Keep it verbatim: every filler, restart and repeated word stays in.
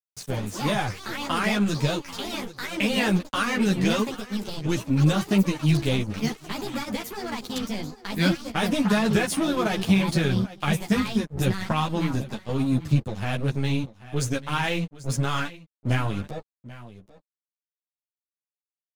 face. Yeah, I am the goat. And I am the goat with nothing that you gave me. Yeah, I think that, that's really what I came to. I yeah. think, I think that that's really what I came to. I think that the problem that the O U people had with me was that I was not malleable. Malleable.